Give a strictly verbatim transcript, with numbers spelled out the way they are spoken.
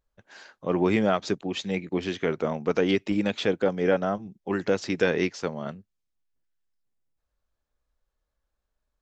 और वही मैं आपसे पूछने की कोशिश करता हूँ। बताइए, तीन अक्षर का मेरा नाम, उल्टा सीधा एक समान।